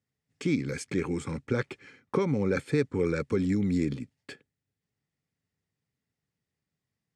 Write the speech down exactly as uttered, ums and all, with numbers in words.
qui est la sclérose en plaques, comme on l'a fait pour la poliomyélite.